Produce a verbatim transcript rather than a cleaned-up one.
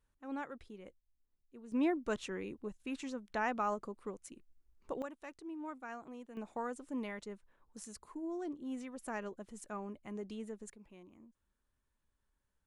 I will not repeat it. It was mere butchery with features of diabolical cruelty. But what affected me more violently than the horrors of the narrative was his cool and easy recital of his own and the deeds of his companions.